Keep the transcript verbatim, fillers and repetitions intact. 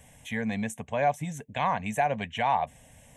year and they missed the playoffs, he's gone. He's out of a job.